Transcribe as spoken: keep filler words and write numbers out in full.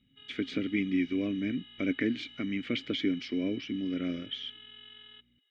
fet servir individualment per aquells amb infestacions suaus i moderades.